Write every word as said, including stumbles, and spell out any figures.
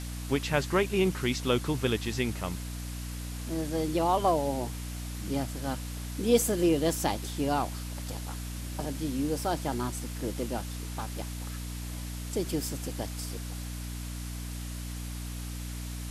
which has greatly increased local villages' income.